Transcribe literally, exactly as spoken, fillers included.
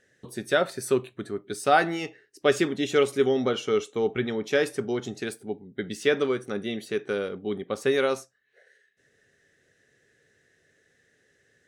В соцсетях, все ссылки будут в описании. Спасибо тебе еще раз, Левон, большое, что принял участие. Было очень интересно побеседовать. Надеемся, это будет не последний раз.